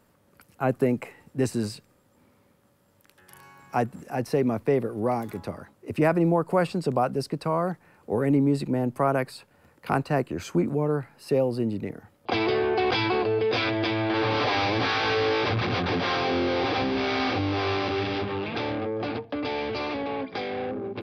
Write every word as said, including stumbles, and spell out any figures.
I think this is, I'd, I'd say, my favorite rock guitar. If you have any more questions about this guitar or any Music Man products, contact your Sweetwater sales engineer.